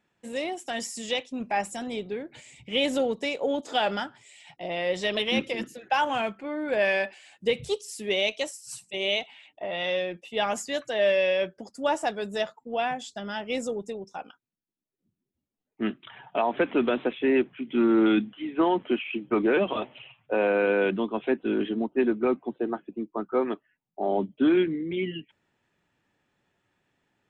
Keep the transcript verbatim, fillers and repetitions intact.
C'est un sujet qui nous passionne les deux, réseauter autrement. Euh, j'aimerais que tu me parles un peu euh, de qui tu es, qu'est-ce que tu fais, euh, puis ensuite, euh, pour toi, ça veut dire quoi, justement, réseauter autrement? Alors, en fait, ben, ça fait plus de dix ans que je suis blogueur. Euh, donc, en fait, j'ai monté le blog conseil marketing point com en deux mille